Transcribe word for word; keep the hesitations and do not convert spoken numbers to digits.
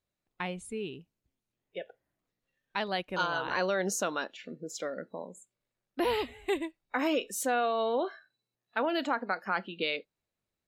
I see. Yep. I like it a um, lot. I learned so much from historicals. All right, so I want to talk about Kakigate.